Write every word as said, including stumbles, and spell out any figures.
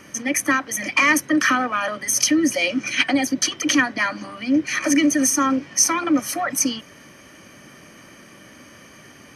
The next stop is in Aspen, Colorado this Tuesday. And as we keep the countdown moving, let's get into the song, song number fourteen.